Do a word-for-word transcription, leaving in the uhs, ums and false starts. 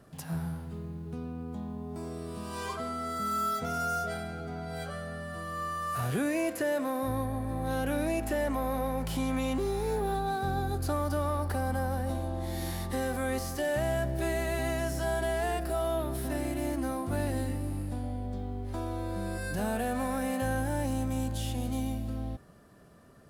歩いても歩いても君には届かない Every step is an echo fading away 誰もいない道に